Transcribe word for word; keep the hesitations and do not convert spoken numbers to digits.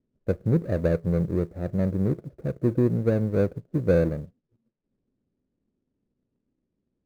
dass mitarbeitenden Ehepartnern die Möglichkeit gegeben sein sollte, zu wählen.